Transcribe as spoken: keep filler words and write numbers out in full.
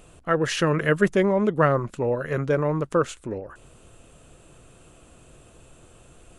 I was shown everything on the ground floor and then on the first floor.